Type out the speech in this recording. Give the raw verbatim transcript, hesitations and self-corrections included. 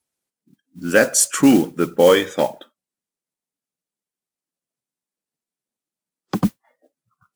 That's true, the boy thought.